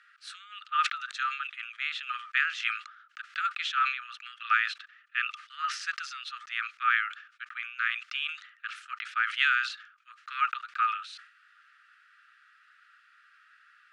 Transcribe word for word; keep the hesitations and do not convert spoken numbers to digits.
Soon after the German invasion of Belgium, the Turkish army was mobilized, and all citizens of the empire between nineteen and forty-five years were called to the colors.